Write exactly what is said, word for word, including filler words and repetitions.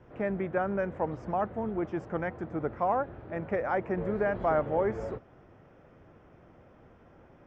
can be done then from a smartphone which is connected to the car, and I can do that via voice.